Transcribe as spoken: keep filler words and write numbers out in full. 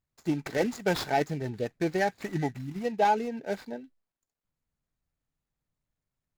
den grenzüberschreitenden Wettbewerb für Immobiliendarlehen öffnen?